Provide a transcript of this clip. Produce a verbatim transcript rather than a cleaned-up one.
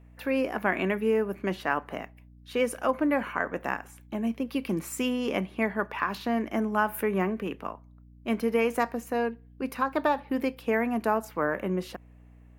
three of our interview with Michelle Pick. She has opened her heart with us, and I think you can see and hear her passion and love for young people. In today's episode, we talk about who the caring adults were in Michelle.